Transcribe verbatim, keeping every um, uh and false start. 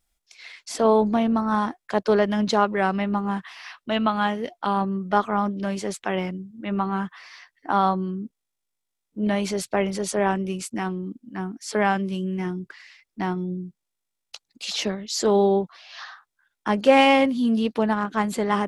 So, may mga, katulad ng Jabra, may mga, may mga um, background noises pa rin. May mga um, noises pa rin sa surroundings ng, ng surrounding ng, ng teacher. So, again, hindi po nakakancel lahat